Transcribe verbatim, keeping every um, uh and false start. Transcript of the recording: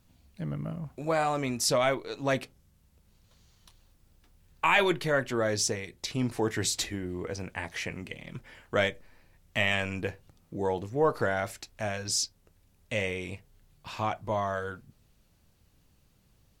M M O. Well, I mean, so I like. I would characterize, say, Team Fortress two as an action game, right, and World of Warcraft as a hotbar